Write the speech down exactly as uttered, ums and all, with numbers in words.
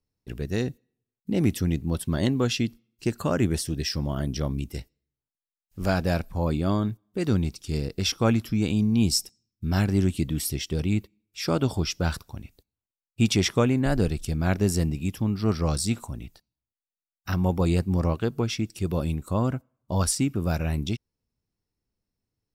بده، نمیتونید مطمئن باشید که کاری به سود شما انجام میده. و در پایان بدونید که اشکالی توی این نیست مردی رو که دوستش دارید شاد و خوشبخت کنید. هیچ اشکالی نداره که مرد زندگیتون رو راضی کنید. اما باید مراقب باشید که با این کار آسیب و رنجش